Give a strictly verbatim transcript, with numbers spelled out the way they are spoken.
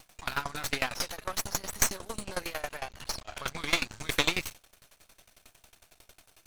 Hola, buenos días. ¿Qué tal? ¿Cómo estás en este segundo día de regatas? Pues muy bien, muy feliz.